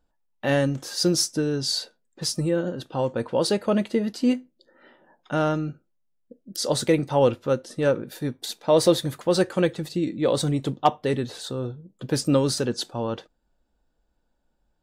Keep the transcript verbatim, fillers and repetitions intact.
And since this piston here is powered by quasi-connectivity, um, it's also getting powered. But yeah, if you power something with quasi-connectivity, you also need to update it so the piston knows that it's powered.